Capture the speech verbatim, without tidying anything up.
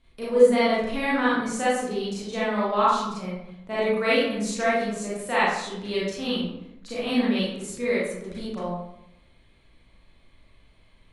It was then of paramount necessity to General Washington that a great and striking success should be obtained to animate the spirits of the people.